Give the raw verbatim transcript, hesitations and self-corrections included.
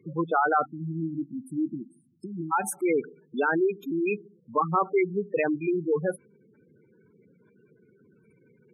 भूचाल आती है मेरी पृथ्वी की, मार्स के, यानी कि वहां पे भी ट्रेम्बलिंग जो है